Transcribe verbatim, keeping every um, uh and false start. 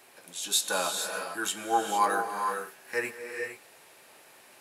It's just, uh, here's more water heading